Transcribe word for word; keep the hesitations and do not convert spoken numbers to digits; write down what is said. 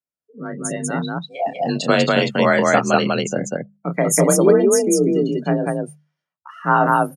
Right, saying that? that? Yeah. In twenty twenty-four, I had money sensor. Okay, so, so when you were in school, did you kind of have